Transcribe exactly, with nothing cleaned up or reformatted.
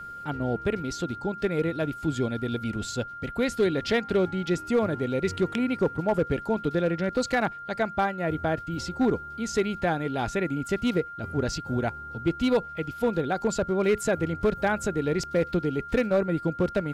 hanno permesso di contenere la diffusione del virus. Per questo il Centro di Gestione del Rischio Clinico promuove per conto della Regione Toscana la campagna Riparti Sicuro, inserita nella serie di iniziative La Cura Sicura. Obiettivo è diffondere la consapevolezza dell'importanza del rispetto delle tre norme di comportamento